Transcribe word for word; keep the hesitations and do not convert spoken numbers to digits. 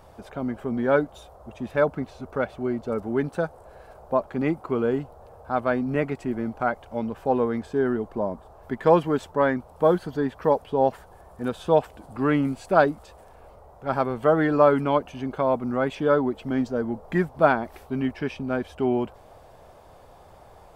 that's coming from the oats, which is helping to suppress weeds over winter, but can equally have a negative impact on the following cereal plants. Because we're spraying both of these crops off in a soft green state, they have a very low nitrogen carbon ratio, which means they will give back the nutrition they've stored.